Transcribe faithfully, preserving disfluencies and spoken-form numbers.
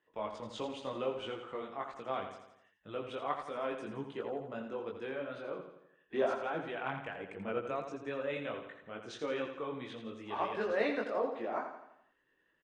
apart. Want soms dan lopen ze ook gewoon achteruit. Dan lopen ze achteruit een hoekje om en door de deur en zo. Ja. Ze blijven je aankijken, maar dat had deel één ook. Maar het is gewoon heel komisch omdat hij hier... Had deel één dat ook, ja?